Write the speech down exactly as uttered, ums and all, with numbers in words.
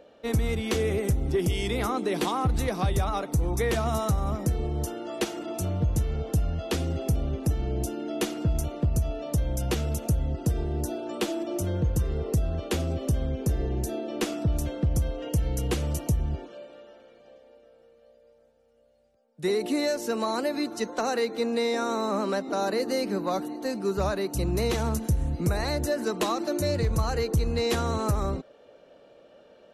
मेरीए जे हीरियां दे हार जिहा यार खो गया, देखिए आसमान विच तारे किन्ने आ, मैं तारे देख वक्त गुजारे किन्ने आ, मैं जज्बात मेरे मारे किन्ने आ।